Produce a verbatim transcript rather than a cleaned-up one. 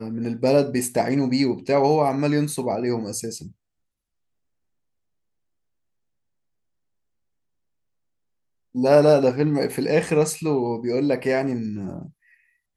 من البلد بيستعينوا بيه وبتاع، وهو عمال ينصب عليهم اساسا. لا لا، ده فيلم في الاخر اصله بيقول لك يعني ان